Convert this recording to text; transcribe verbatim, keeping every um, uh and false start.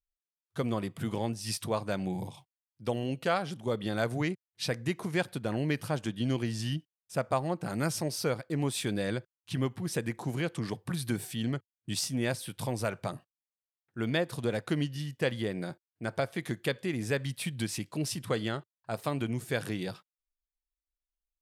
comme dans les plus grandes histoires d'amour. Dans mon cas, je dois bien l'avouer, chaque découverte d'un long métrage de Dino Risi s'apparente à un ascenseur émotionnel qui me pousse à découvrir toujours plus de films du cinéaste transalpin. Le maître de la comédie italienne n'a pas fait que capter les habitudes de ses concitoyens afin de nous faire rire.